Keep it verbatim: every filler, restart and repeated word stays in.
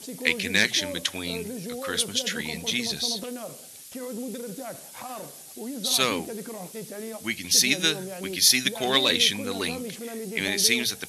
a connection between a Christmas tree and Jesus. So we can see the we can see the correlation, the link, and it seems that the